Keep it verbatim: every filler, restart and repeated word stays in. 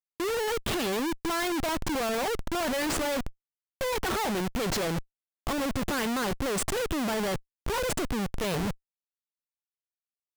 Even a king flying back to our old quarters like, like a homing pigeon, only to find my place taken by that bloody-looking thing.